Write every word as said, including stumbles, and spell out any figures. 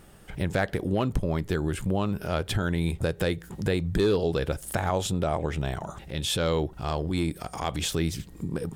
In fact, at one point, there was one attorney that they they billed at one thousand dollars an hour. And so uh, we obviously